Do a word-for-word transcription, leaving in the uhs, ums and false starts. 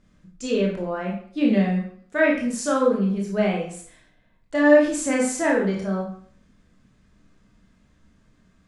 Dear boy, you know, very consoling in his ways, though he says so little.